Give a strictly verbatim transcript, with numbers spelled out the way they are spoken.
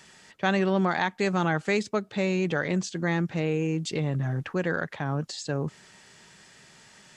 trying to get a little more active on our Facebook page, our Instagram page, and our Twitter account. So